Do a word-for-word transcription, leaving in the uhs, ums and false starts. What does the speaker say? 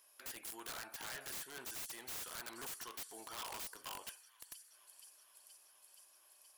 Weltkrieg wurde ein Teil des Höhlensystems zu einem Luftschutzbunker ausgebaut.